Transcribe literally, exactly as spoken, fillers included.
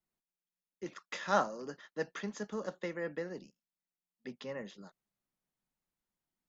It's called the principle of favorability, beginner's luck.